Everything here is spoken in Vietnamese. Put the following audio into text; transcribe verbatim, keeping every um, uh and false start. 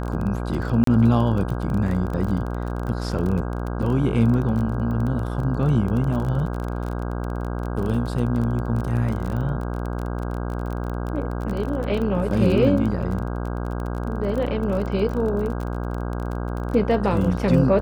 chị không nên lo về cái chuyện này, tại vì thực sự đối với em với con Minh nó là không có gì với nhau hết. Tụi em xem nhau như con trai vậy đó. Đấy là em nói Phải thế, như vậy. Đấy là em nói thế thôi. Người ta bảo thì chẳng chứ có